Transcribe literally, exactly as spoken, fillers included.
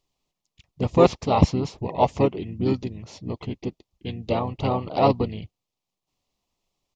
The first classes were offered in buildings located in downtown Albany.